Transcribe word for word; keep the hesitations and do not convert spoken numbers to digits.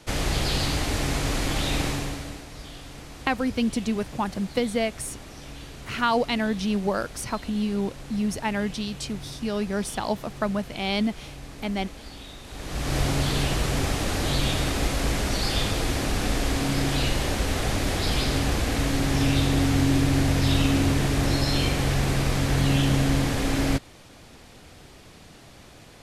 Everything to do with quantum physics, how energy works, how can you use energy to heal yourself from within, and then